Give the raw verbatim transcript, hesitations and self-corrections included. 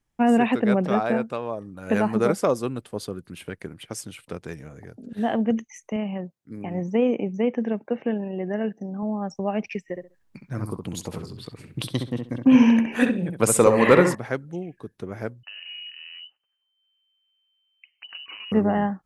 بعد راحت ست جت معايا المدرسة طبعا، في هي لحظة. المدرسة أظن اتفصلت، مش فاكر، مش حاسس إني شفتها تاني بعد كده. لا بجد تستاهل. يعني مم. ازاي ازاي تضرب طفل لدرجة ان هو صباعه يتكسر؟ أنا كنت مستفز بصراحة. بس لو مدرس بحبه كنت بحب. ليه بقى؟